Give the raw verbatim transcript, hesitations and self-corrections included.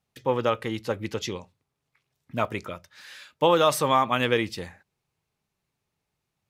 povedal, keď ich to tak vytočilo. Napríklad. Povedal som vám a neveríte.